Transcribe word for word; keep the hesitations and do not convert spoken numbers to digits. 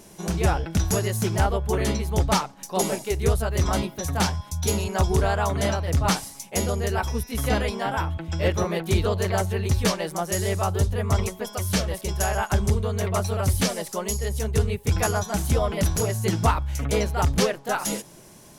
mundial fue designado por el mismo Bab como el que Dios ha de manifestar, quien inaugurará una era de paz en donde la justicia reinará. El prometido de las religiones, más elevado entre manifestaciones, quien traerá al mundo nuevas oraciones con la intención de unificar las naciones, pues el Bab es la puerta.